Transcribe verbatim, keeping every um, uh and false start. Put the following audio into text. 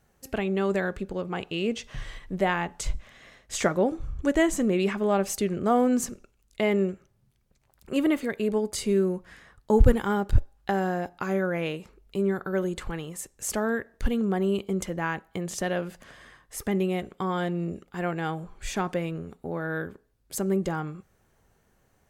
But I know there are people of my age that struggle with this and maybe have a lot of student loans. And even if you're able to open up a I R A in your early twenties, start putting money into that instead of spending it on, I don't know, shopping or something dumb.